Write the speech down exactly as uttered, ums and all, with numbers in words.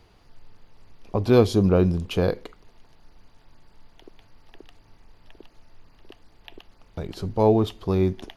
I'll do a zoom round and check. Right, so ball was played